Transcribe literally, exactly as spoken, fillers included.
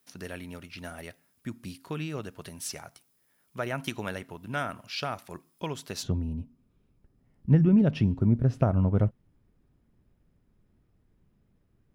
della linea originaria, più piccoli o depotenziati, varianti come l'iPod Nano, Shuffle o lo stesso Mini. Nel duemilacinque mi prestarono per